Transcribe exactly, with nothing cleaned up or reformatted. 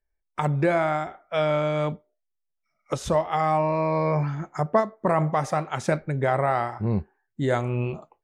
ada eh, soal apa perampasan aset negara hmm. yang